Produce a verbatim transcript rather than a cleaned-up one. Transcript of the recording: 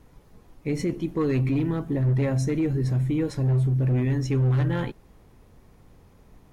Ese tipo de clima plantea serios desafíos a la supervivencia humana